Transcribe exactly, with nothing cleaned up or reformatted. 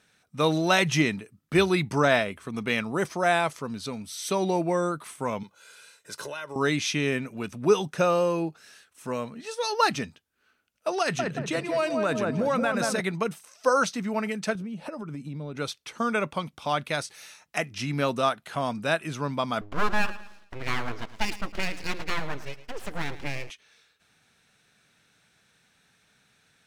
the legend Billy Bragg from the band Riff Raff, from his own solo work, from his collaboration with Wilco, from just a legend. A legend, a genuine, genuine legend. legend. More on that in a second. But first, if you want to get in touch with me, head over to the email address, turned out a punk podcast at gmail dot com. That is run by my brother. The guy runs a Facebook page and the guy runs an Instagram page.